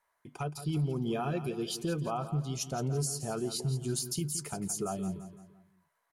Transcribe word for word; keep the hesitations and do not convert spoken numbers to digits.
Die Patrimonialgerichte waren die standesherrlichen Justizkanzleien.